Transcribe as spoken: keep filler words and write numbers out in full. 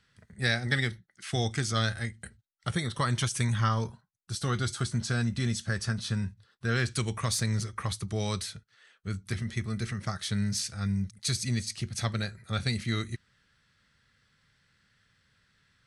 Yeah, I'm going to go four because I, I I think it's quite interesting how the story does twist and turn. You do need to pay attention. There is double crossings across the board with different people in different factions, and just you need to keep a tab on it. And I think if you